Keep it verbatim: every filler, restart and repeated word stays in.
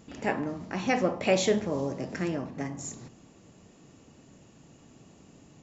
type know I have a passion for that kind of dance